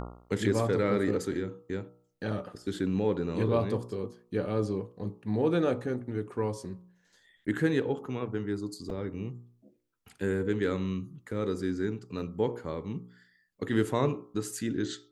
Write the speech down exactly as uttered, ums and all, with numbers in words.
Und ihr jetzt Ferrari, also ihr, ja. Ja. Das ist in Modena, ihr oder wart nicht? Doch dort. Ja, also. Und Modena könnten wir crossen. Wir können ja auch, guck mal, wenn wir sozusagen, äh, wenn wir am Gardasee sind und dann Bock haben, okay, wir fahren, das Ziel ist